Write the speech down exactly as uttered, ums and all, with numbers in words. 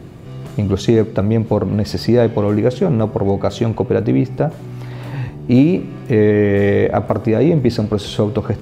inclusive también por necesidad y por obligación, no por vocación cooperativista. Y eh, a partir de ahí empieza un proceso de autogestión